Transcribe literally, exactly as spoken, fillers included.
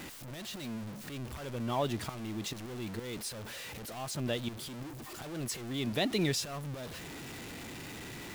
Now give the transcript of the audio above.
mentioning being part of a knowledge economy, which is really great. So it's awesome that you keep, I wouldn't say reinventing yourself, but